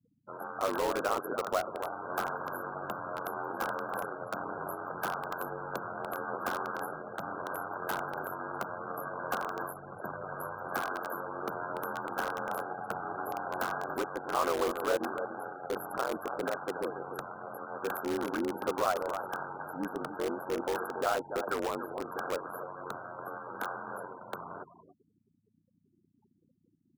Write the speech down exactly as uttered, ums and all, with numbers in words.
are loaded onto the platform. With the counterweight ready, it's time to connect the game. The team reads the bridle, using pin cables to guide thicker ones into place.